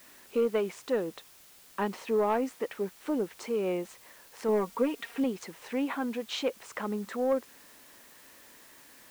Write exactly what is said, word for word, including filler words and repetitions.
Here they stood, and through eyes that were full of tears, saw a great fleet of three hundred ships coming toward them.